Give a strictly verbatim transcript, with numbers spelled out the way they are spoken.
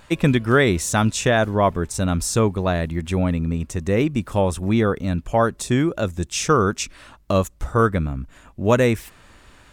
Awaken to Grace. I'm Chad Roberts, and I'm so glad you're joining me today because we are in part two of the Church of Pergamum. What a